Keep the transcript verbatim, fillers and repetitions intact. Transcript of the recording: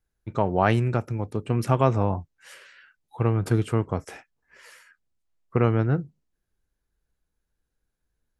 그러니까 와인 같은 것도 좀 사가서 그러면 되게 좋을 것 같아. 그러면은